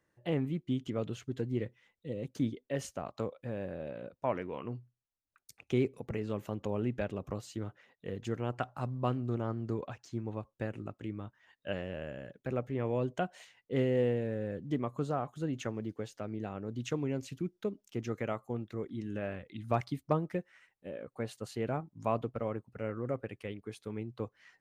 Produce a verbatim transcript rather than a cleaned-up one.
M V P ti vado subito a dire eh, chi è stato eh, Paolo Egonu, che ho preso al Fantolli per la prossima eh, giornata, abbandonando Akimova per la prima, eh, per la prima volta. Eh, Dima, cosa, cosa diciamo di questa Milano? Diciamo innanzitutto che giocherà contro il, il Vakif Bank eh, questa sera. Vado però a recuperare l'ora perché in questo momento